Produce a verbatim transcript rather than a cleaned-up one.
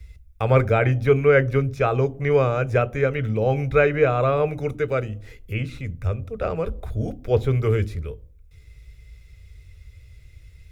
আমার গাড়ির জন্য একজন চালক নেওয়া যাতে আমি লং ড্রাইভে আরাম করতে পারি, এই সিদ্ধান্তটা আমার খুব পছন্দ হয়েছিল।